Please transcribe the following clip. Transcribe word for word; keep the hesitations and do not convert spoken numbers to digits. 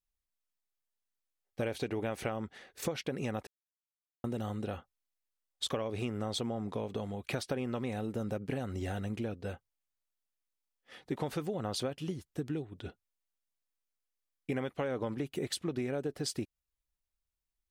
Därefter drog han fram först den ena till den andra, skar av hinnan som omgav dem och kastade in dem i elden där brännjärnen glödde. Det kom förvånansvärt lite blod. Inom ett par ögonblick exploderade testiklarna.